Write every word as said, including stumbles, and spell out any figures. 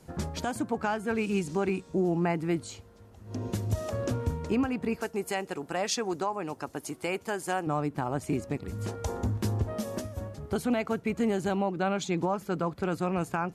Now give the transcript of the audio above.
Šta su pokazali izbori u Medveđi? Ima li prihvatni centar u Preševu dovoljno kapaciteta za novi talas izbeglica? To su neka od pitanja za mog današnjeg gosta, doktora Zorana Stankovića.